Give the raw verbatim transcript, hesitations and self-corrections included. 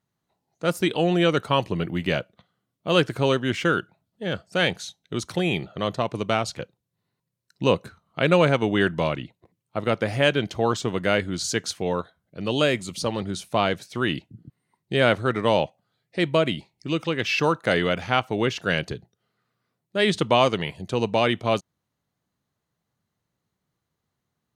That's the only other compliment we get. I like the color of your shirt. Yeah, thanks. It was clean and on top of the basket. Look, I know I have a weird body. I've got the head and torso of a guy who's six foot four and the legs of someone who's five foot three. Yeah, I've heard it all. Hey, buddy, you look like a short guy who had half a wish granted. That used to bother me until the body positive